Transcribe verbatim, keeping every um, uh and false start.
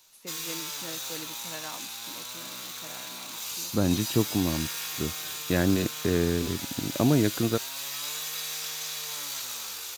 Hissedeceğini düşünerek böyle bir karar almışsın, etilmeme kararını almışsın mesela. Bence çok mantıklı. Yani, eee, ama yakın za